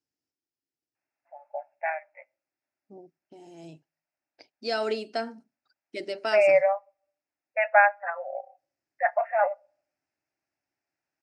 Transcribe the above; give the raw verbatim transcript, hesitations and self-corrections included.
constante. Ok. ¿Y ahorita qué te pasa? Pero, ¿qué pasa? O, o sea,